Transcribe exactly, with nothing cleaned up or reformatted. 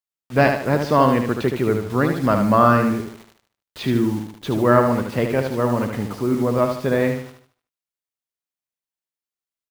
that that song in particular brings my mind to to where I want to take us, where I want to conclude with us today.